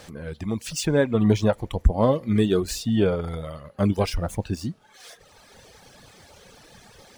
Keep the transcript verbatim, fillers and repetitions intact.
euh, des mondes fictionnels dans l'imaginaire contemporain, mais il y a aussi euh, un ouvrage sur la fantasy.